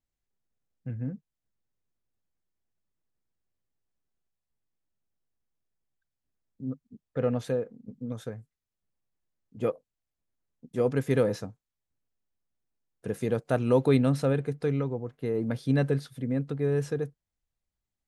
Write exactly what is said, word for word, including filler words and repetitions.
Ujú. No- pero no sé, no sé. Yo, yo prefiero eso. Prefiero estar loco y no saber que estoy loco, porque imagínate el sufrimiento que debe ser esto.